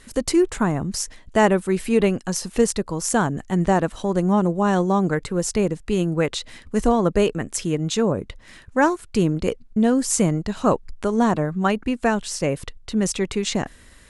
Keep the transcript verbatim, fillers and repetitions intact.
The two triumphs, that of refuting a sophistical son and that of holding on a while longer to a state of being which, with all abatements, he enjoyed, Ralph deemed it no sin to hope the latter might be vouchsafed to Mister Touchet.